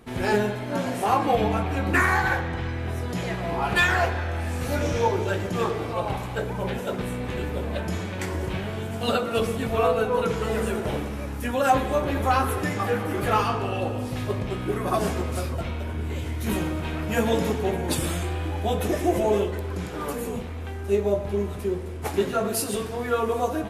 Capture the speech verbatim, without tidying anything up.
마모 안돼. 나. 나. 이거 나 이거. Ela se volava se volava um pouco em braço que ele cravo. Nie voltou povo. Voltou povo. Tem uma pouco. Teď abych se zodpovídal doma,